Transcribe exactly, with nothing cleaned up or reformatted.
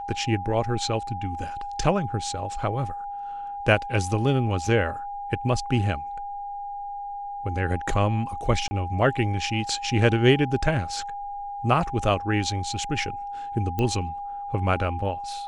that she had brought herself to do that, telling herself, however, that as the linen was there, it must be hemmed. When there had come a question of marking the sheets, she had evaded the task, not without raising suspicion in the bosom of Madame Voss.